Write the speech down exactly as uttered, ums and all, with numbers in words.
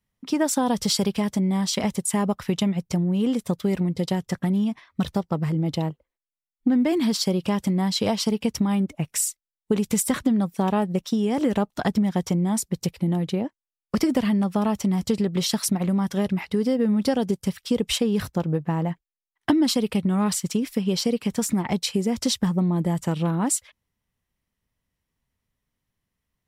كذا صارت الشركات الناشئة تتسابق في جمع التمويل لتطوير منتجات تقنية مرتبطة بهالمجال. من بين هالشركات الناشئة شركة مايند إكس، واللي تستخدم نظارات ذكية لربط أدمغة الناس بالتكنولوجيا، وتقدر هالنظارات أنها تجلب للشخص معلومات غير محدودة بمجرد التفكير بشيء يخطر بباله. أما شركة نوراسيتي فهي شركة تصنع أجهزة تشبه ضمادات الرأس